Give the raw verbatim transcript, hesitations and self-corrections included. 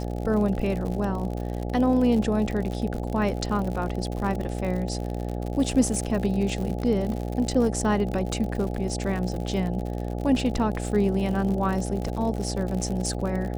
Berwin paid her well, and only enjoined her to keep a quiet tongue about his private affairs, which Missus Kebby usually did, until excited by two copious drams of gin, when she talked freely and unwisely to all the servants in the square.